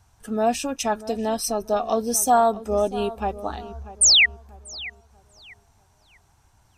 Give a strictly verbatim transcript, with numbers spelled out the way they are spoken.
commercial attractiveness of the Odessa-Brody pipeline.